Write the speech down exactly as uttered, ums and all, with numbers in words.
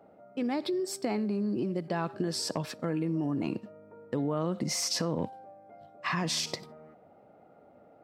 Imagine standing in the darkness of early morning. The world is still, hushed.